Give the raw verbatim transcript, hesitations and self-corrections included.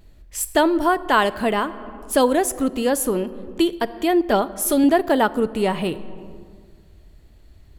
स्तंभ ताळखडा चौरस कृती असून ती अत्यंत सुंदर कलाकृती आहे.